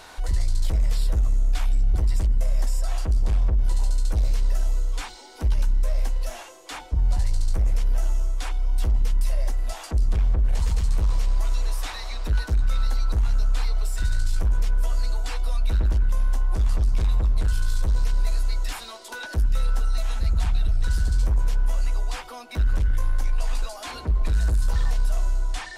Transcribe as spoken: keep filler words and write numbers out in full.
Bring that cash out. Get this ass out. Back down. Get that back down. Body back now. Talk tag now. Run through the city, you think that you get it, you gon' have to pay a percentage. Fuck nigga, we'll gon' get it. We'll come get it with interest. Niggas be dissing on Twitter and still believing they gon' get a mission. Fuck nigga, we'll gon' get it.